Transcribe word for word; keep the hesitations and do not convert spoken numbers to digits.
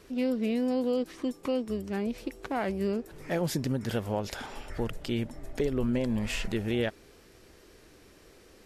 Eu vim ficar danificado. É um sentimento de revolta, porque pelo menos deveria